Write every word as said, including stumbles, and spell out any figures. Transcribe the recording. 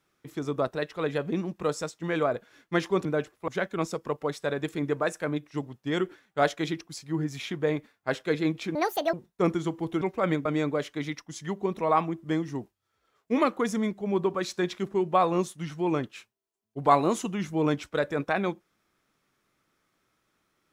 defesa do Atlético, ela já vem num processo de melhora. Mas continuidade, já que nossa proposta era defender basicamente o jogo inteiro, eu acho que a gente conseguiu resistir bem. Acho que a gente não cedeu tantas oportunidades no Flamengo. Flamengo, acho que a gente conseguiu controlar muito bem o jogo. Uma coisa me incomodou bastante, que foi o balanço dos volantes. O balanço dos volantes para tentar...